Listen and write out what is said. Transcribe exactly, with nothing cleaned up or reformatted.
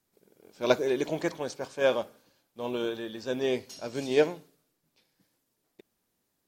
faire la, les conquêtes qu'on espère faire dans le, les, les années à venir.